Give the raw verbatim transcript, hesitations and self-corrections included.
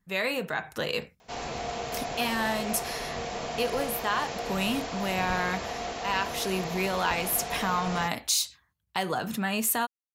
very abruptly. And it was that point where I actually realized how much I loved myself